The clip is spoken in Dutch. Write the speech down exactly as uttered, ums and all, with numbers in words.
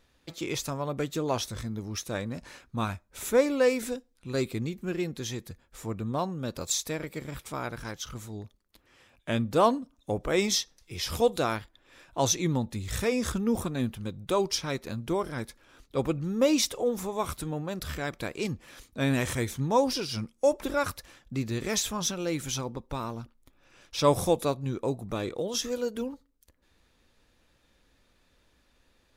is dan wel een beetje lastig in de woestijn, hè? Maar veel leven leek er niet meer in te zitten voor de man met dat sterke rechtvaardigheidsgevoel. En dan, opeens, is God daar, als iemand die geen genoegen neemt met doodsheid en dorheid. Op het meest onverwachte moment grijpt hij in en hij geeft Mozes een opdracht die de rest van zijn leven zal bepalen. Zou God dat nu ook bij ons willen doen?